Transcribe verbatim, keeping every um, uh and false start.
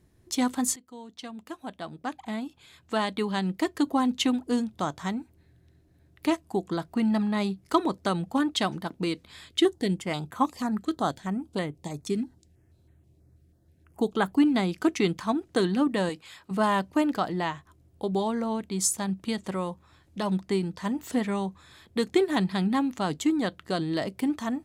cha Francisco trong các hoạt động bác ái và điều hành các cơ quan trung ương tòa thánh. Các cuộc lạc quyên năm nay có một tầm quan trọng đặc biệt trước tình trạng khó khăn của tòa thánh về tài chính. Cuộc lạc quyên này có truyền thống từ lâu đời và quen gọi là Obolo di San Pietro, đồng tiền Thánh Phêrô, được tiến hành hàng năm vào Chủ nhật gần lễ Kính Thánh